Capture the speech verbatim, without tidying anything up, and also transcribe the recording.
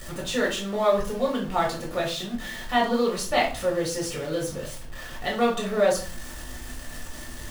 for the church and more with the woman part of the question, had little respect for her sister Elizabeth, and wrote to her as